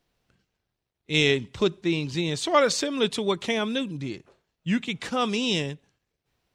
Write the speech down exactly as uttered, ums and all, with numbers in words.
and put things in, sort of similar to what Cam Newton did. You could come in